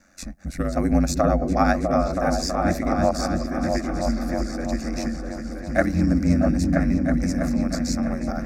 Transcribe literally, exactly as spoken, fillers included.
So we want to start out with why uh, that's significant loss in individuals in the field of education. Every human being on this planet is influenced in some way by